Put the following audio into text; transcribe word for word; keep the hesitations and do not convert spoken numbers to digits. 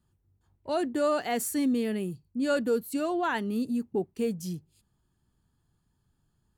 Odò Ẹ̀sìnmìrìn ni odò tí ó wà ní ipò kejì.